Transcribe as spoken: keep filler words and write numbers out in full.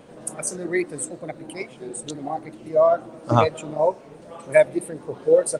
accelerators, open applications, do the market P R, uh-huh. get to know. We have different cohorts